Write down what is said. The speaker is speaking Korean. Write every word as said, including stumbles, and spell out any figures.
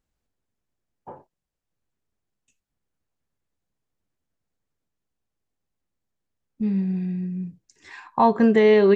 음. 어, 근데